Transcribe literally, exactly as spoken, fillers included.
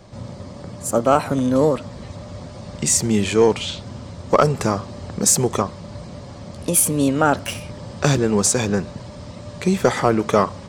صباح النور. اسمي جورج، وأنت ما اسمك؟ اسمي مارك. أهلا وسهلا، كيف حالك؟